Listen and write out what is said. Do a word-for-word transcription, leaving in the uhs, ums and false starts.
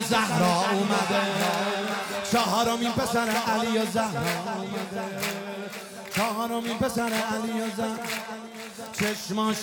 زهرا اومده، چهارمین پسر علی و زهرا اومده، چهارمین پسر علی و زهرا چشماش